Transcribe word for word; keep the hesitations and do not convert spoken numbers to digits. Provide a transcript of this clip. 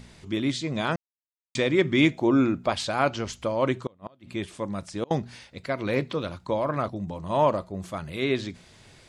Bellissimo anche Serie B col passaggio storico, no? Di che formazione e Carletto della Corna con Bonora, con Fanesi,